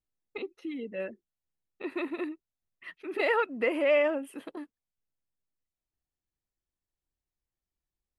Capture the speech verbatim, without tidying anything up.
Mentira. Meu Deus!